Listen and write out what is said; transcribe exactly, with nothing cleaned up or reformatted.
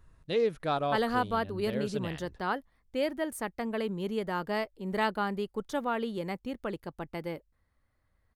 அலகாபாத் உயர்நீதிமன்றத்தால் தேர்தல் சட்டங்களை மீறியதாக இந்திரா காந்தி குற்றவாளி என தீர்ப்பளிக்கப்பட்டது.